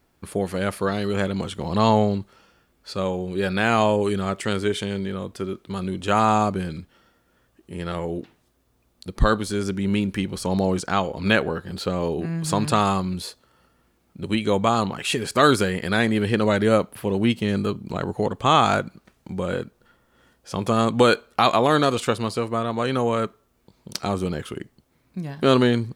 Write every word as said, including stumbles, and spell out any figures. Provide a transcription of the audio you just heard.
before forever. I ain't really had that much going on. So yeah, now, you know, I transitioned, you know, to the, my new job, and, you know, the purpose is to be meeting people. So I'm always out, I'm networking. So mm-hmm. sometimes the week go by, I'm like, shit, it's Thursday, and I ain't even hit nobody up for the weekend to like record a pod. But sometimes, but I, I learned not to stress myself about it. I'm like, you know what? I'll do it next week. Yeah. You know what I mean?